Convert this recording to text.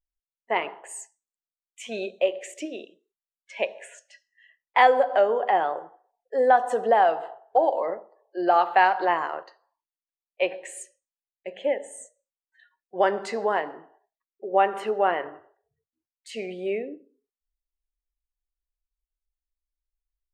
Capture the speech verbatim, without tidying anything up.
thanks. T X T, text. L O L, lots of love, or laugh out loud. X, a kiss. One to one, one to one. To you,